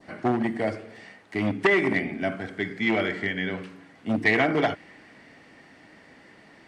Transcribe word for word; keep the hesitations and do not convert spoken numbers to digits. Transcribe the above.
públicas que integren la perspectiva de género, integrándolas